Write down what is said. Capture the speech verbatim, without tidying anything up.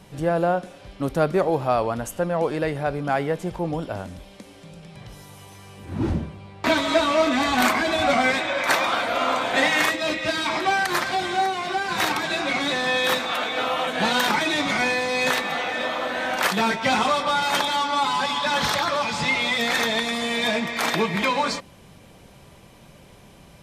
ديالا نتابعها ونستمع إليها بمعيتكم الآن. لا كهرباء لا ماء لا شرع زين وفلوس